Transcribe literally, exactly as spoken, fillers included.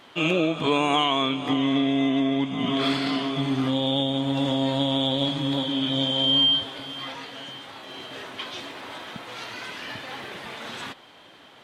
مبعدون